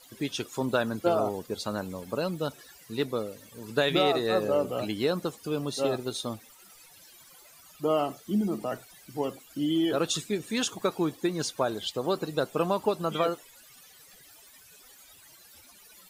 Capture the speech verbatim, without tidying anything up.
кирпичик фундамент да. его персонального бренда, либо в доверие да, да, да, клиентов да. к твоему да. сервису. Да, именно так. Вот. И... Короче, фишку какую-то ты не спалишь, что вот, ребят, промокод на два...